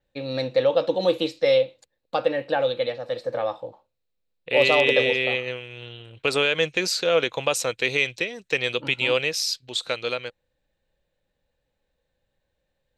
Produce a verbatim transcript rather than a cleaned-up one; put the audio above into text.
mente loca. ¿Tú cómo hiciste para tener claro que querías hacer este trabajo? ¿O es algo que te gusta? Em, pues obviamente es- hablé con bastante gente, teniendo Ujú. opiniones, buscando la